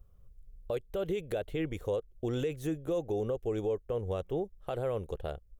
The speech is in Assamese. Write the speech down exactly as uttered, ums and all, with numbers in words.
অত্যধিক গাঁঠিৰ বিষত উল্লেখযোগ্য গৌণ পৰিৱৰ্তন হোৱাটো সাধাৰণ কথা।